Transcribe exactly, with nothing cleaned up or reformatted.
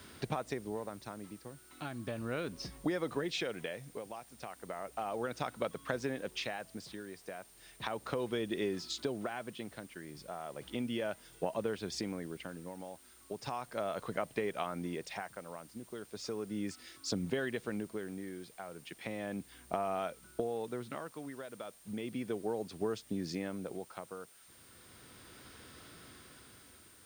To Pod Save the World, I'm Tommy Vitor. I'm Ben Rhodes. We have a great show today. We have a lot to talk about. Uh, we're going to talk about the president of Chad's mysterious death, how COVID is still ravaging countries uh, like India, while others have seemingly returned to normal. We'll talk uh, a quick update on the attack on Iran's nuclear facilities, some very different nuclear news out of Japan. Uh, well, there was an article we read about maybe the world's worst museum that we'll cover.